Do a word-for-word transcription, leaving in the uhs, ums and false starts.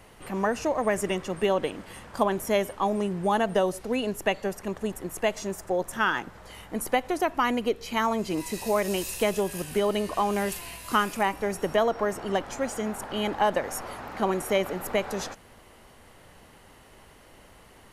Commercial or residential building. Cohen says only one of those three inspectors completes inspections full time. Inspectors are finding it challenging to coordinate schedules with building owners, contractors, developers, electricians, and others. Cohen says inspectors